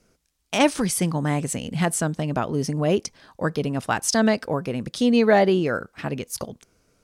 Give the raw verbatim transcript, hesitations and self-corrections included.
Every single magazine had something about losing weight or getting a flat stomach or getting bikini ready or how to get scolded.